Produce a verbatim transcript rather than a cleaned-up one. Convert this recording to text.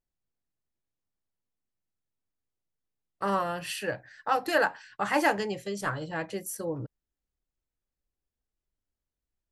嗯，是。哦，对了，我还想跟你分享一下这次我们